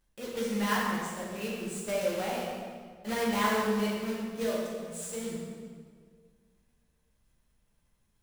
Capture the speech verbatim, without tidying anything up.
It was madness that made me stay away, and I now admit my guilt and sin.